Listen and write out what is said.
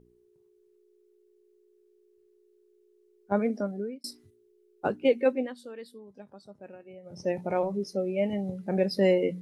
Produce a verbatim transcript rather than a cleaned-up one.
Hamilton, Luis, ¿qué, qué opinas sobre su traspaso a Ferrari de Mercedes? ¿Para vos hizo bien en cambiarse